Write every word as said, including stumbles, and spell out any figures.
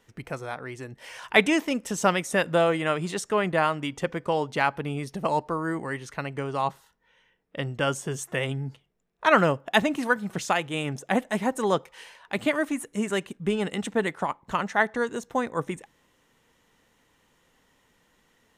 because of that reason. I do think to some extent, though, you know, he's just going down the typical Japanese developer route where he just kind of goes off and does his thing. I don't know. I think he's working for Cygames. I I had to look. I can't remember if he's he's like being an independent cro- contractor at this point, or if he's